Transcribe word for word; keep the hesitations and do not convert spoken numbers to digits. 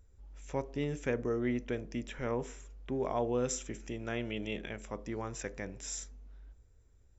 fourteen February twenty twelve two hours fifty nine minutes and forty one Seconds